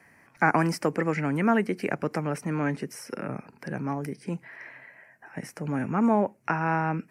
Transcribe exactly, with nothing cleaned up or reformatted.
A oni s tou prvou ženou nemali deti a potom vlastne môj otec teda mal deti aj s tou mojou mamou. A